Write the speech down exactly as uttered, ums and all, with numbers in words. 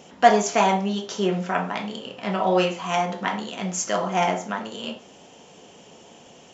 But his family came from money and always had money and still has money.